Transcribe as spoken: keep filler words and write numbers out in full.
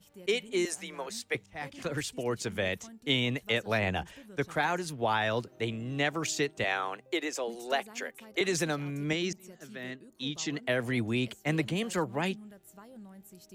It is the most spectacular sports event in Atlanta. The crowd is wild. They never sit down. It is electric. It is an amazing event each and every week, and the games are right